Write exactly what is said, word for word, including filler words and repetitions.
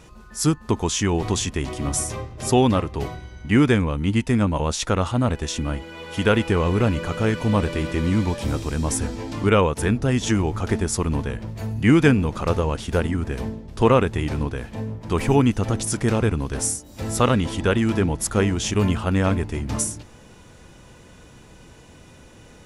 すっと腰を落としていきます。そうなると龍電は右手が回しから離れてしまい、左手は裏に抱え込まれていて身動きが取れません。裏は全体重をかけて反るので、龍電の体は左腕取られているので土俵に叩きつけられるのです。さらに左腕も使い後ろに跳ね上げています。